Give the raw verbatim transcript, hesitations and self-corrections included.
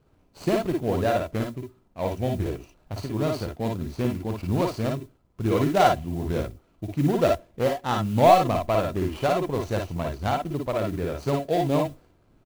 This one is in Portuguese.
sempre com o olhar atento aos bombeiros. A segurança contra o incêndio continua sendo prioridade do governo. O que muda é a norma para deixar o processo mais rápido para a liberação ou não